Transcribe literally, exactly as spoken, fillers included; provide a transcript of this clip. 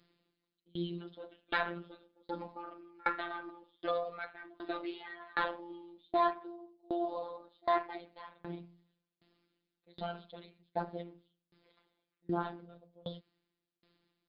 Y nosotros somos mandamos lo mandamos lo Shatu, Shana y Carne, que son los choritos que hacemos. No hay nuevo